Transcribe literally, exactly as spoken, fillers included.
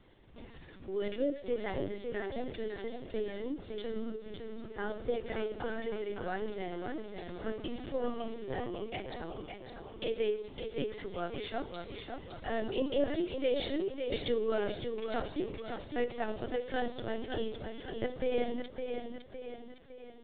Vuelve a descansar tus esperanzas out there kind of everyone informing at home. It is it's a workshop. Um, in every station we do uh, do something. For example, the first one is the pen, the pen, the pen.